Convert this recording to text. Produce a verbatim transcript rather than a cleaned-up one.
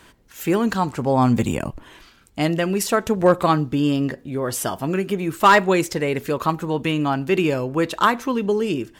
feeling comfortable on video. And then we start to work on being yourself. I'm going to give you five ways today to feel comfortable being on video, which I truly believe